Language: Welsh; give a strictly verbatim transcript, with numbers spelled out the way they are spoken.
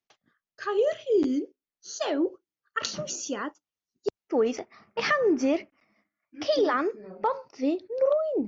Caer Hun, Llew, Arllwysiad, Iablwydd, Ehangdir, Ceilan, Bontddu, Nhrwyn.